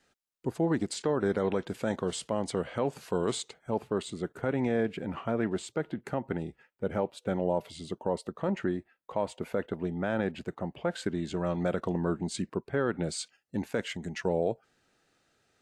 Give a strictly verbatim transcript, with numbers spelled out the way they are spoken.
Before we get started, I would like to thank our sponsor, Health First. Health First is a cutting-edge and highly respected company that helps dental offices across the country cost-effectively manage the complexities around medical emergency preparedness, infection control,